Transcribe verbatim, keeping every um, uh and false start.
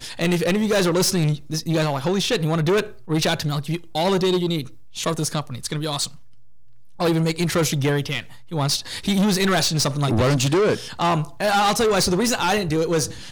And if any of you guys are listening, you guys are like, holy shit, and you want to do it, reach out to me. I'll give you all the data you need. Start this company. It's going to be awesome. I'll even make intros to Gary Tan. He wants. To, he, he was interested in something like that. Why don't you do it? Um, I'll tell you why. So the reason I didn't do it was